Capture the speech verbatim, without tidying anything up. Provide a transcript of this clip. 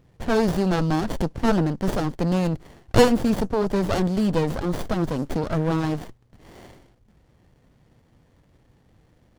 pro-Zuma march to Parliament this afternoon. A N C supporters and leaders are starting to arrive.